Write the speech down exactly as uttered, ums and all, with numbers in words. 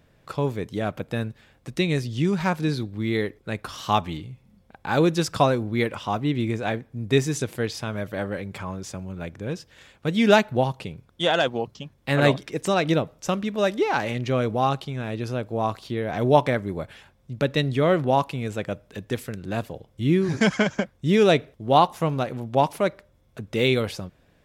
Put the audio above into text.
COVID, yeah. But then the thing is, you have this weird like hobby. I would just call it weird hobby because I this is the first time I've ever encountered someone like this. But you like walking. Yeah, I like walking. And I like walk. It's not like, you know, some people like, yeah, I enjoy walking. I just like walk here. I walk everywhere. But then your walking is like a, a different level. You you like walk from like walk for like a day or something.